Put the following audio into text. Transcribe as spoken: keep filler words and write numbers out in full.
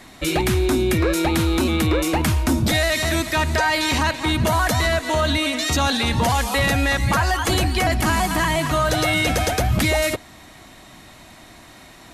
Cake कटाई happy birthday बोली, चली बर्थडे में पालजी के धाय धाय गोली।